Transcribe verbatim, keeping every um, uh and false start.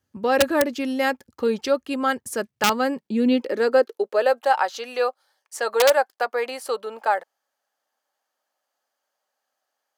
बरगढ़ जिल्ल्यांत खंयच्यो किमान सत्तावन युनिट रगत उपलब्ध आशिल्ल्यो सगळ्यो रक्तपेढी सोदून काड.